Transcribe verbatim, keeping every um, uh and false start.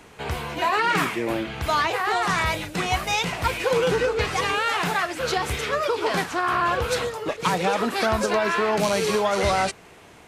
Yeah. What are you doing? Michael and women. That's what I was just telling him. Look, I haven't found the right girl. When I do, I will ask.